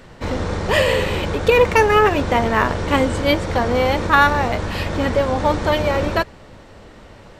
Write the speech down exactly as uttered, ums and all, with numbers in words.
いけるかなみたいな感じですかね。はい。いやでも本当にありが